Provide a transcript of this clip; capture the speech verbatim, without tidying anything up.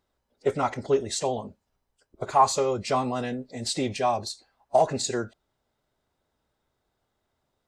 if not completely stolen. Picasso, John Lennon, and Steve Jobs all considered